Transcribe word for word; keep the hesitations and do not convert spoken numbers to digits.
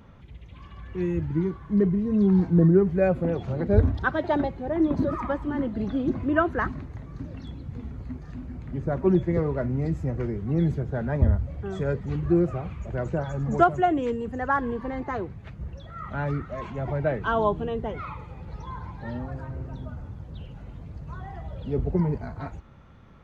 Eh, mais billion, mais million fleurs, frère. Après, tu as mis toi, ni sur pas mal de brigades, million fleurs. Je sais qu'on fait un gagnant, c'est un peu, ni ça ça n'a rien. C'est un deux ça. Ça ça. Sauf là, ni ni fait pas, ni fait un taille. Ah, il y a pas de taille. Ah, ouais, fait un taille. Il y a beaucoup de